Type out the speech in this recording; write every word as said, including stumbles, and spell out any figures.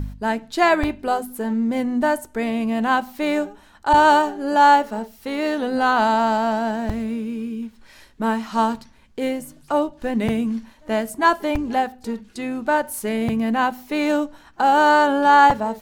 like cherry blossom in the spring, and I feel alive, I feel alive. My heart is opening, there's nothing left to do but sing, and I feel alive, I